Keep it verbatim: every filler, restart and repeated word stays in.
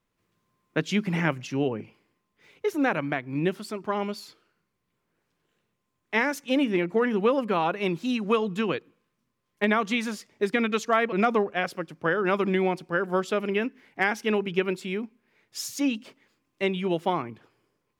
that you can have joy. Isn't that a magnificent promise? Ask anything according to the will of God, and he will do it. And now Jesus is going to describe another aspect of prayer, another nuance of prayer. Verse seven again. Ask and it will be given to you. Seek and you will find.